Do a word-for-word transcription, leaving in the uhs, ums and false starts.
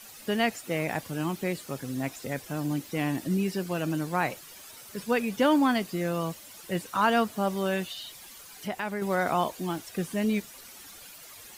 The next day, I put it on Facebook, and the next day I put it on LinkedIn, and these are what I'm going to write. Because what you don't want to do is auto-publish to everywhere all at once, because then you